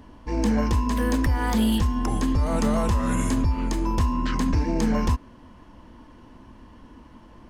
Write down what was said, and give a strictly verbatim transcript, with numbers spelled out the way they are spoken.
Bugatti. Bugatti.